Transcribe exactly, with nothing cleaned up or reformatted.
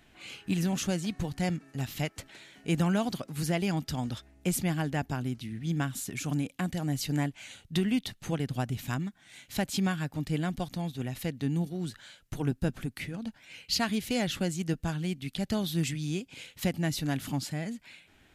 Ils ont choisi pour thème la fête et dans l'ordre, vous allez entendre Esmeralda parler du huit mars, journée internationale de lutte pour les droits des femmes, Fatima raconter l'importance de la fête de Nowrouz pour le peuple kurde, Sharifeh a choisi de parler du quatorze juillet, fête nationale française,